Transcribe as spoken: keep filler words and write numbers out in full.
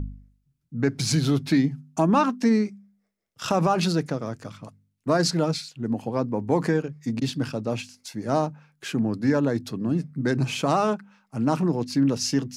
בפזיזותי, אמרתי, חבל שזה קרה ככה. וייסגלס, למחרת בבוקר, הגיש מחדש את התביעה, כשהוא מודיע לעיתונות, בין השאר, אנחנו רוצים להסיר